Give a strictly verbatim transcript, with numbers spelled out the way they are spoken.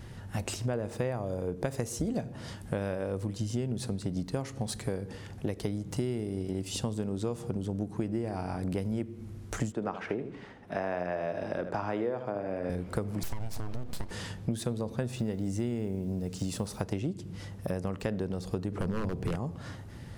Un climat d'affaires euh, pas facile. Euh, vous le disiez, nous sommes éditeurs. Je pense que la qualité et l'efficience de nos offres nous ont beaucoup aidés à gagner plus de marché. Euh, par ailleurs, euh, comme vous le savez sans doute, nous sommes en train de finaliser une acquisition stratégique euh, dans le cadre de notre déploiement européen.